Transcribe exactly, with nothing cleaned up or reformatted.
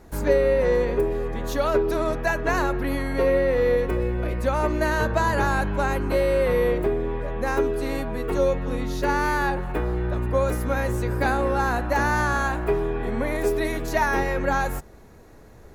Свет, ты чё тут одна, привет? Пойдем на парад планет, я дам тебе теплый шар. Там в космосе холода, и мы встречаем рассвет.